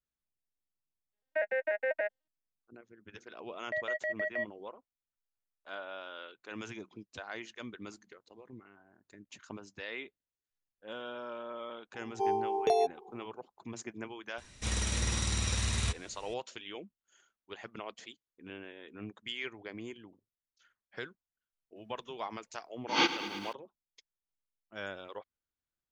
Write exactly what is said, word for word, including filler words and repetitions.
انا في البدايه، في الاول انا اتولدت في المدينه المنوره. آه كان المسجد، كنت عايش جنب المسجد يعتبر، ما كانش خمس دقايق. آه كان المسجد النبوي، كنا بنروح المسجد النبوي ده يعني صلوات في اليوم، ونحب نقعد فيه لأن- لانه كبير وجميل وحلو. وبرضه عملت عمره اكتر من مره. آه